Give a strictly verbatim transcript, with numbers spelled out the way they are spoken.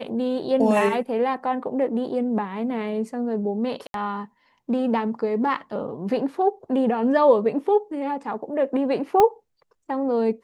đi Yên Bái, Ôi, thế là con cũng được đi Yên Bái này, xong rồi bố mẹ à, đi đám cưới bạn ở Vĩnh Phúc, đi đón dâu ở Vĩnh Phúc, thế là cháu cũng được đi Vĩnh Phúc, xong rồi